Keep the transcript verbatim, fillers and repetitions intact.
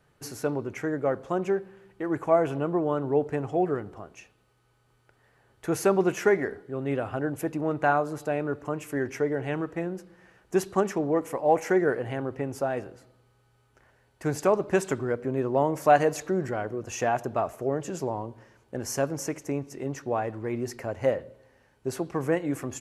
Disassemble the trigger guard plunger, it requires a number one roll pin holder and punch. To assemble the trigger, you'll need a one hundred fifty-one thousandths diameter punch for your trigger and hammer pins. This punch will work for all trigger and hammer pin sizes. To install the pistol grip, you'll need a long flathead screwdriver with a shaft about four inches long and a seven sixteenths inch wide radius cut head. This will prevent you from